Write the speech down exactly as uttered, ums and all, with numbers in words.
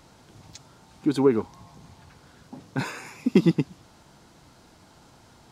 Give us a wiggle.